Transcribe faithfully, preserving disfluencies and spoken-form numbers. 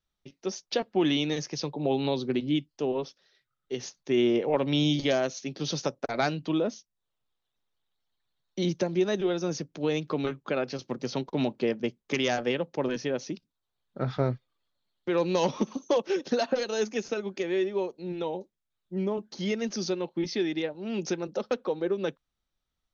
estos chapulines que son como unos grillitos, este, hormigas, incluso hasta tarántulas. Y también hay lugares donde se pueden comer cucarachas porque son como que de criadero, por decir así. Ajá. Pero no, la verdad es que es algo que veo y digo, no, no, ¿quién en su sano juicio diría, "Mm, se me antoja comer una